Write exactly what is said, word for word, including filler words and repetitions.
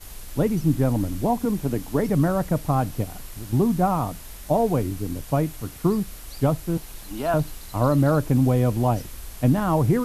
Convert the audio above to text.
Ladies and gentlemen, welcome to the Great America Podcast with Lou Dobbs, always in the fight for truth, justice, and yes, our American way of life. And now, here